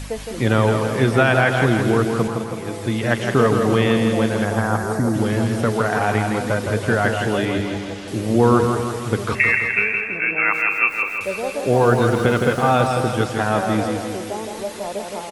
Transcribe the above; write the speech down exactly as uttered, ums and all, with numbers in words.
You know, is that actually worth the, is the extra win, win and a half, two wins that we're adding with that pitcher actually worth the cost? Or does it benefit us to just have these